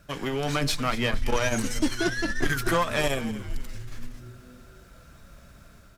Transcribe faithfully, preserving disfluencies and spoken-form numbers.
We won't mention that yet, but um, we've got um.